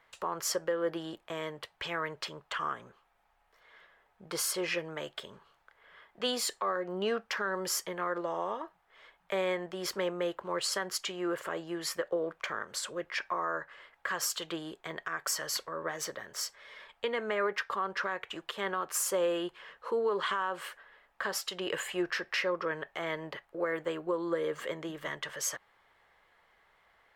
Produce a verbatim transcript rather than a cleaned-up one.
responsibility and parenting time. Decision making. These are new terms in our law, and these may make more sense to you if I use the old terms, which are custody and access or residence. In a marriage contract, you cannot say who will have custody of future children and where they will live in the event of a separation.